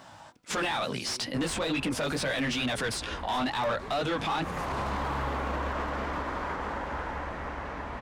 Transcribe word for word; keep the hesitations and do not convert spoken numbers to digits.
For now, at least. In this way, we can focus our energy and efforts on our other pod...